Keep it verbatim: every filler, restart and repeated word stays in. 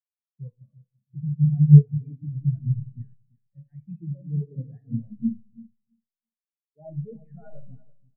forefront. Because the guys are way too much time in here. And I think there's a little bit of that in my opinion. Well, I did try to